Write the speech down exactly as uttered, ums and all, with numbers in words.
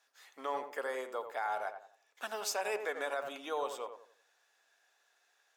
Non credo, cara, ma non sarebbe meraviglioso?